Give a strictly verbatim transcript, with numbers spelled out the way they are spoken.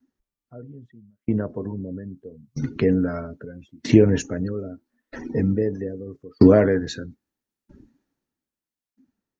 ¿Alguien se imagina por un momento que en la Transición española, en vez de Adolfo Suárez de Santillana,